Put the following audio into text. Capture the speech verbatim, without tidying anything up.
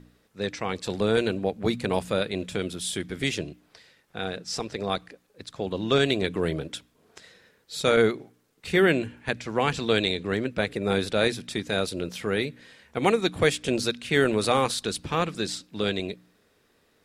they're trying to learn and what we can offer in terms of supervision. Uh, something like, it's called a learning agreement. So Kieran had to write a learning agreement back in those days of two thousand three, and one of the questions that Kieran was asked as part of this learning